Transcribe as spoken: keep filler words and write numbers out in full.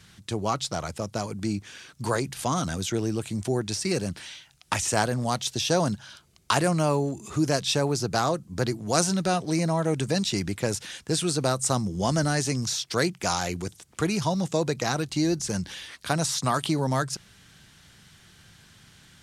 to watch that. I thought that would be great fun. I was really looking forward to see it. And I sat and watched the show, and I don't know who that show was about, but it wasn't about Leonardo da Vinci, because this was about some womanizing straight guy with pretty homophobic attitudes and kind of snarky remarks.